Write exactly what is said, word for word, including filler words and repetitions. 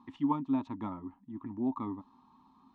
If you won't let her go, you can walk over.